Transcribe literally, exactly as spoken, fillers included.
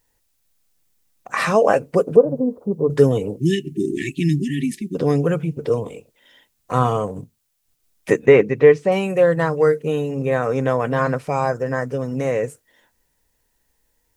How, like, what, what are these people doing? What, like, you know, what are these people doing? What are people doing? Um, th- they, they're saying they're not working, you know, you know, a nine to five, they're not doing this.